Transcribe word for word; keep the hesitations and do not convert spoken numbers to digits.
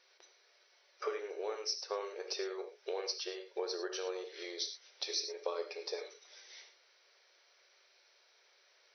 Putting one's tongue into one's cheek was originally used to signify contempt.